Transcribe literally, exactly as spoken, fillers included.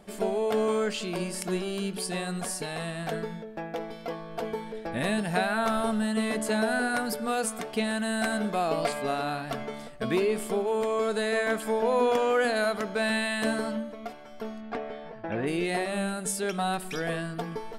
before she sleeps in the sand? And how many times must the cannonballs fly before they're forever banned? The answer, my friend,